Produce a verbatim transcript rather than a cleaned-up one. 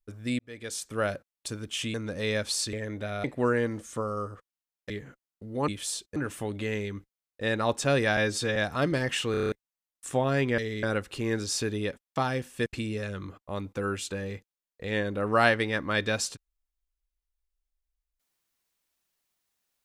the biggest threat to the Chiefs in the A F C. And uh, I think we're in for a wonderful game. And I'll tell you, Isaiah, I'm actually flying out of Kansas City at five fifty p.m. on Thursday and arriving at my destination